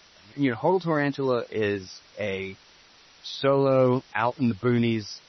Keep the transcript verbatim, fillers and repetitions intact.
you know, Hotel Tarantula is a solo, out in the boonies